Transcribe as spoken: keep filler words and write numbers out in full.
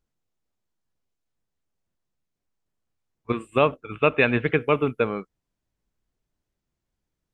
بالظبط بالظبط، يعني فكره برضو انت